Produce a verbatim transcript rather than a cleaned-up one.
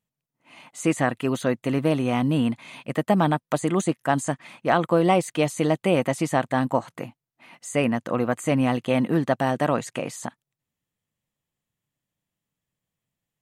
Sisar kiusoitteli veljeään niin, että tämä nappasi lusikkansa ja alkoi läiskiä sillä teetä sisartaan kohti. Seinät olivat sen jälkeen yltäpäältä roiskeissa.